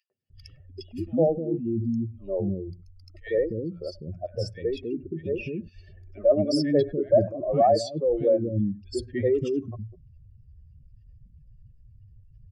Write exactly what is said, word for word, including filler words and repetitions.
The default will give you no. Okay, so that's going to have that page to the page. And then we're going to say to the back on our right, so when this page